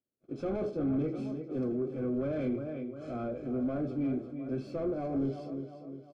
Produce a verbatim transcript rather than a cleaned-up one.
It's almost a mix in a, in a way. Uh, it reminds me, there's some elements